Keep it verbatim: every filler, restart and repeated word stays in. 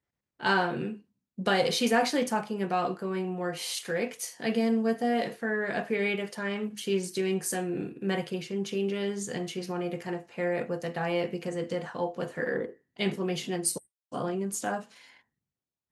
Um, but she's actually talking about going more strict again with it for a period of time. She's doing some medication changes and she's wanting to kind of pair it with a diet because it did help with her inflammation and swelling and stuff.